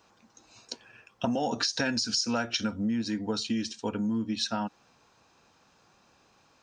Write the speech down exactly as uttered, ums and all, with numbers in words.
A more extensive selection of music was used for the movie soundtrack.